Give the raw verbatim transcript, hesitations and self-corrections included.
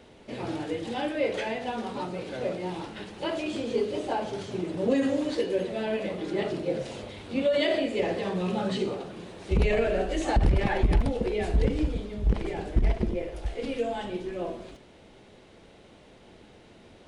看လာတယ်ကျွန်တော်တို့ရဲ့တိုင်းသားမဟာမိတ်အဖွဲ့များတတိရှိရှိသစ္စာရှိရှိမဝင်ဘူးဆိုတော့ကျွန်တော်တို့နဲ့ရက်တည်ခဲ့ဒီလိုရက်တည်စရာအကြောင်းဘာမှမရှိပါဘူးတကယ်တော့သစ္စာတရားအရာမှုအရာဒိဋ္ဌိဉာဏ်ညွှန်မှုအရာရက်တည်ခဲ့တာအဲ့ဒီတော့ကနေပြီးတော့